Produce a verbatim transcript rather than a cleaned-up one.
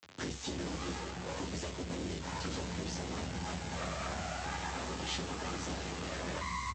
Christian, vous accompagnez toujours plus. Je suis